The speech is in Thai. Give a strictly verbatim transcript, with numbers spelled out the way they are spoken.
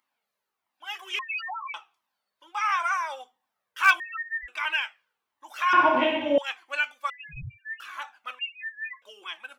มึงให้กูยิ้มมึงบ้าเปล่าข้าวเหมือนกันอะลูกค้าเขาเพลงกูไงเวลากูฟังค้ามันกูไงไม่ได้